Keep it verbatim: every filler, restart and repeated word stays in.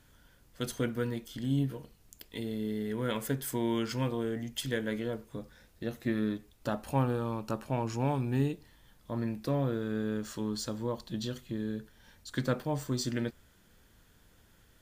Faut trouver le bon équilibre. Et ouais, en fait, faut joindre l'utile à l'agréable, quoi. C'est-à-dire que t'apprends, le- t'apprends en jouant, mais en même temps, euh, faut savoir te dire que ce que t'apprends, faut essayer de le mettre